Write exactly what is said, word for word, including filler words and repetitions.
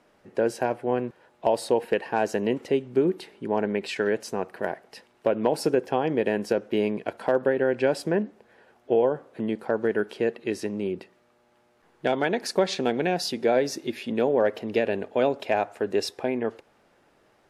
It does have one. Also, if it has an intake boot, you want to make sure it's not cracked. But most of the time it ends up being a carburetor adjustment or a new carburetor kit is in need. Now my next question, I'm going to ask you guys if you know where I can get an oil cap for this Pioneer.